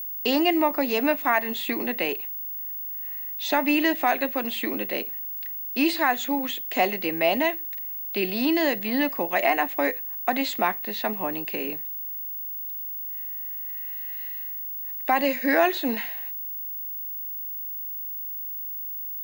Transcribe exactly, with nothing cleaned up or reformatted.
Ingen må gå hjemmefra den syvende dag. Så hvilede folket på den syvende dag. Israels hus kaldte det manna. Det lignede hvide korianderfrø, og det smagte som honningkage. Var det hørelsen,